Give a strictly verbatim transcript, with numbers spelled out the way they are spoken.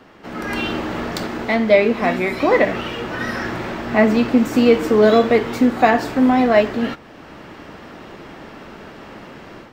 And there you have your glitter. As you can see, it's a little bit too fast for my liking.